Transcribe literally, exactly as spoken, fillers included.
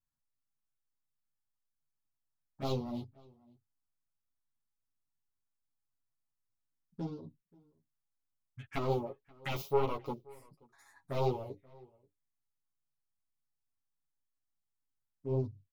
ايوه. ايوه. ايوه مشهورة كده. ايوه. مم.